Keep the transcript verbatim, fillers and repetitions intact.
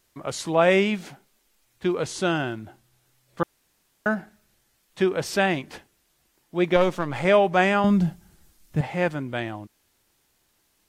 a slave to a son, from a sinner to a saint. We go from hell-bound to heaven-bound.